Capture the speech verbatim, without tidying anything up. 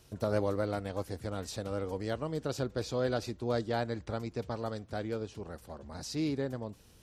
Intenta devolver la negociación al seno del Gobierno, mientras el P S O E la sitúa ya en el trámite parlamentario de su reforma. Así, Irene Montero.